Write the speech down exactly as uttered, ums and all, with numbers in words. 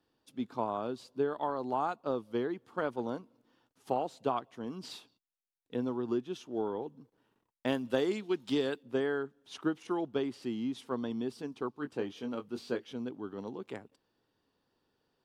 because there are a lot of very prevalent false doctrines in the religious world, and they would get their scriptural bases from a misinterpretation of the section that we're going to look at.